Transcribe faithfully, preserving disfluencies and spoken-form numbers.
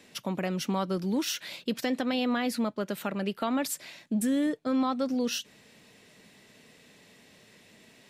Compramos moda de luxo e, portanto, também é mais uma plataforma de e-commerce de moda de luxo.